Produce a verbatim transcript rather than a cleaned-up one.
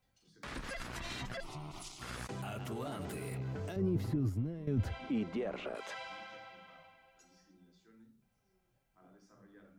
Атланты. Они все знают и держат.